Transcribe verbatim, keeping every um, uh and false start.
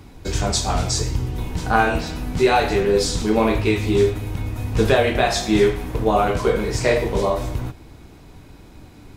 Transparency. And the idea is we want to give you the very best view of what our equipment is capable of.